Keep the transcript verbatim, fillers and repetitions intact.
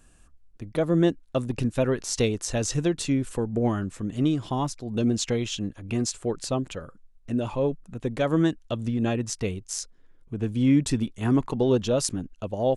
The government of the Confederate States has hitherto forborne from any hostile demonstration against Fort Sumter, in the hope that the government of the United States, with a view to the amicable adjustment of all